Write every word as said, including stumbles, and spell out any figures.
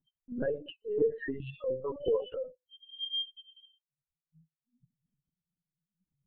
like a fish out of water.